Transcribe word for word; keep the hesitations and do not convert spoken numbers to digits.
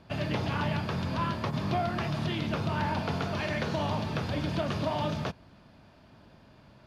Burning seas of fire, fighting for a useless cause.